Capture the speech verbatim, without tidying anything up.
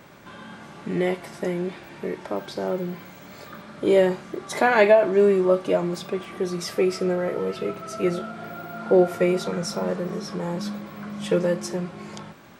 neck thing where it pops out, and yeah, it's kind of, I got really lucky on this picture because he's facing the right way, so you can see his whole face on the side and his mask show that's him.